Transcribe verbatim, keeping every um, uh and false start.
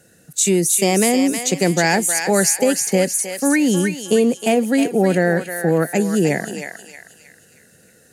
Choose salmon, chicken breasts, or steak tips free in every order for a year.